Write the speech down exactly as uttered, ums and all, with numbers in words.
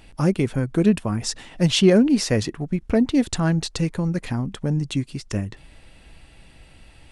I gave her good advice, and she only says it will be plenty of time to take on the Count when the Duke is dead.